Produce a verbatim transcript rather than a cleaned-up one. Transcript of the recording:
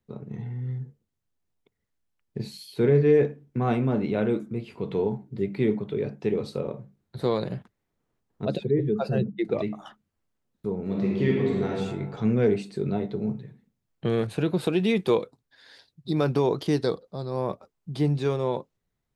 だね。でそれで、まあ今までやるべきこと、できることをやってればさ、そうね。まあ、それ以上頭がないっ全ていうか、で、そう、もうできることないし、考える必要ないと思うんだよね。うん、それこそ、それで言うと、今どう、ケイト、あの、現状の